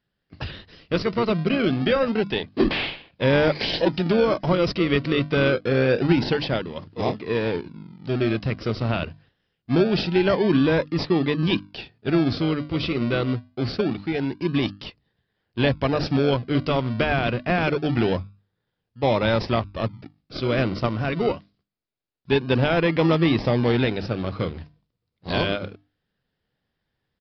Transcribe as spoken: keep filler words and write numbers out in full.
Jag ska prata brunbjörn, Brutti. Eh, och då har jag skrivit lite eh, research här då. Och eh, då lyder texten så här. Mors lilla Olle i skogen gick, rosor på kinden och solsken i blick. Läpparna små utav bär är och blå. Bara jag slapp att så ensam här gå. Den här gamla visan var ju länge sedan man sjöng. Ja. Eh,